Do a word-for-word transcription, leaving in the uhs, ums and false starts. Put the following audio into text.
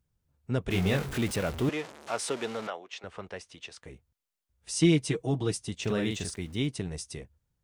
Например, к литературе, особенно научно-фантастической. Все эти области человеческой деятельности